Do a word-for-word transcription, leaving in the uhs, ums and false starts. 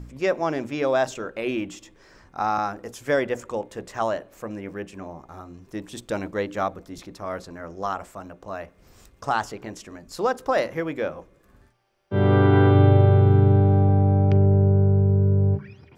If you get one in V O S or aged, uh, it's very difficult to tell it from the original. Um, they've just done a great job with these guitars, and they're a lot of fun to play. Classic instrument. So let's play it. Here we go.